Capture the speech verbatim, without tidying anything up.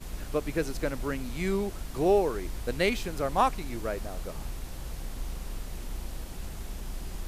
but because it's going to bring you glory. The nations are mocking you right now, God.